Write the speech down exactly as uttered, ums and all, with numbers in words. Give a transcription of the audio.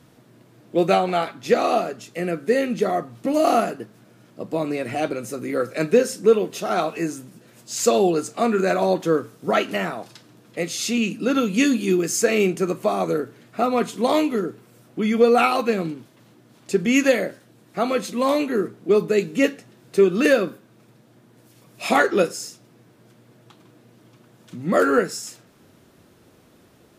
Wilt thou not judge and avenge our blood upon the inhabitants of the earth? And this little child, is soul is under that altar right now. And she, little Yu-Yu, is saying to the father, how much longer will you allow them to be there? How much longer will they get to live heartless, murderous,